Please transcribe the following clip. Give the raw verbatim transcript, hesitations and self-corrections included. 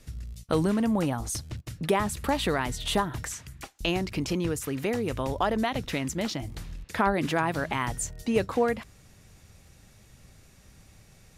aluminum wheels, gas pressurized shocks, and continuously variable automatic transmission. Car and Driver adds the Accord